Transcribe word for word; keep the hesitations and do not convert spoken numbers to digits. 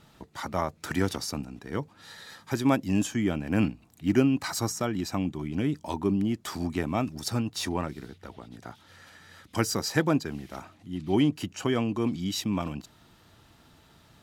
받아들여졌었는데요. 하지만 인수위원회는 칠십오 살 이상 노인의 어금니 두 개만 우선 지원하기로 했다고 합니다. 벌써 세 번째입니다. 이 노인 기초연금 이십만 원